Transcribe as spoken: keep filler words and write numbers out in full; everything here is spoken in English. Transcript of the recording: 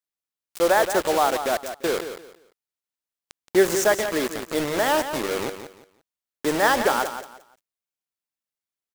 So that took a lot of guts, too. Here's the second reason. In Matthew, in that gospel,